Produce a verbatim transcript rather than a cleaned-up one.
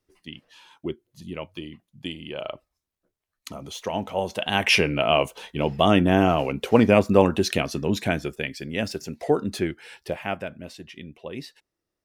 the with you know the the uh, uh, the strong calls to action of you know buy now and twenty thousand dollar discounts and those kinds of things. And yes, it's important to to have that message in place.